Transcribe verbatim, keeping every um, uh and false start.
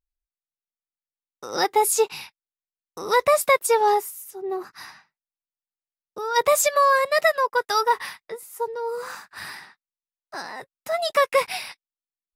私、私たちは、その、私もあなたのことが、その、あ、とにかく、